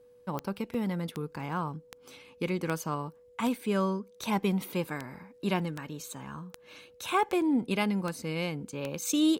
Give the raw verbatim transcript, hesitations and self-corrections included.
어떻게 표현하면 좋을까요? 예를 들어서 I feel cabin fever 이라는 말이 있어요. cabin이라는 것은 이제 C